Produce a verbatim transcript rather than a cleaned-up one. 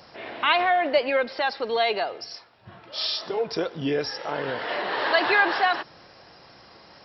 I heard that you're obsessed with Legos. Shh, don't tell. Yes, I am. Like you're obsessed.